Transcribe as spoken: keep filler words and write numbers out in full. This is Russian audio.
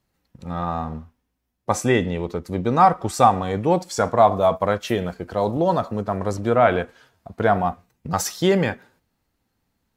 последний вот этот вебинар Kusama и Dot, вся правда о парачейнах и краудлонах. Мы там разбирали прямо на схеме,